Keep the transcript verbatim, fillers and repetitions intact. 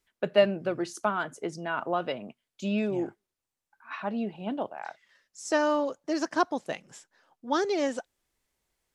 but then the response is not loving. Do you, yeah. how do you handle that? So there's a couple things. One is